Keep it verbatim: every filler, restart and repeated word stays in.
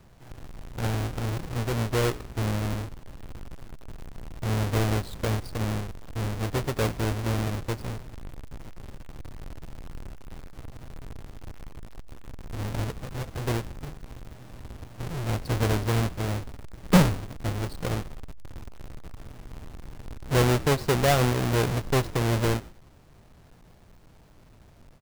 When we first sit down, the, the first thing we do